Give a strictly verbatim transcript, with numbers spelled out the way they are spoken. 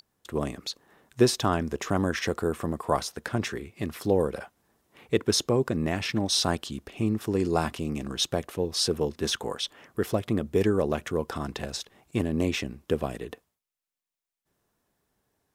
Williams. This time the tremor shook her from across the country in Florida. It bespoke a national psyche painfully lacking in respectful civil discourse, reflecting a bitter electoral contest in a nation divided.